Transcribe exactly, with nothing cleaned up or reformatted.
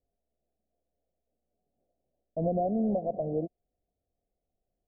Ama naming makapangyarihan